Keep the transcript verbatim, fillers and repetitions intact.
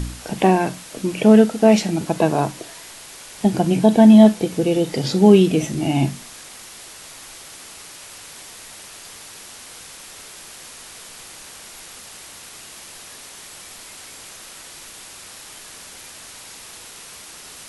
方、協力会社の方が、なんか味方になってくれるってすごいいいですね。